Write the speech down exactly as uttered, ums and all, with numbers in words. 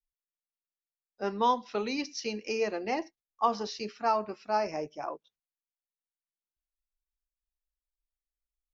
In man ferliest syn eare net as er syn frou de frijheid jout.